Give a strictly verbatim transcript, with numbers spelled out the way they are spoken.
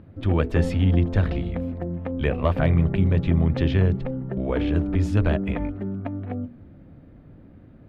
وتسهيل التغليف للرفع من قيمة المنتجات وجذب الزبائن.